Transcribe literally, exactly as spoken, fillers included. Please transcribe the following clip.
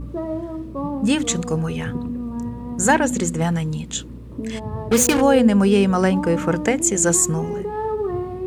Дівчинко моя, зараз різдвяна ніч. Усі воїни моєї маленької фортеці заснули.